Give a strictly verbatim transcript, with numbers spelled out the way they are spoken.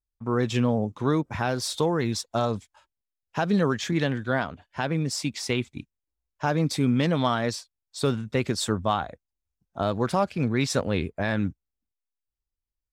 Aboriginal group has stories of having to retreat underground, having to seek safety, having to minimize so that they could survive. Uh, we're talking recently, and